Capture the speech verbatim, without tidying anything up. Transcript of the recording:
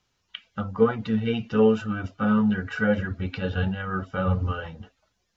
I'm going to hate those who have found their treasure because I never found mine.